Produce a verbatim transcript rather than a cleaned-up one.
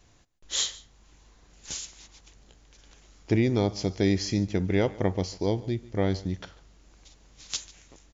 тринадцатое сентября православный праздник